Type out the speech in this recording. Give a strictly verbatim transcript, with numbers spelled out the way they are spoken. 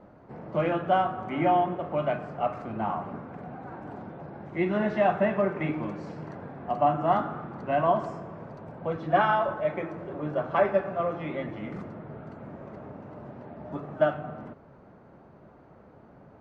Toyota beyond the products up to now. Indonesia's favorite vehicles, Avanza, Veloz, which now equipped with a high technology engine, that